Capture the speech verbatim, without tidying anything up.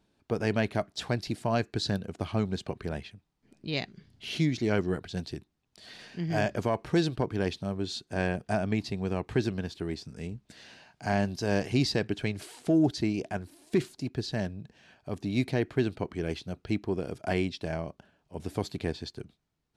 but they make up twenty-five percent of the homeless population. Yeah. Hugely overrepresented. Mm-hmm. Uh, of our prison population, I was uh, at a meeting with our prison minister recently, and uh, he said between forty and fifty percent of the U K prison population are people that have aged out of the foster care system.